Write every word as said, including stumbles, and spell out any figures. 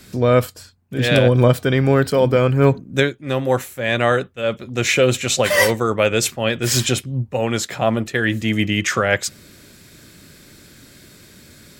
left. There's yeah. no one left anymore. It's all downhill. There's no more fan art. The, the show's just like over by this point. This is just bonus commentary D V D tracks.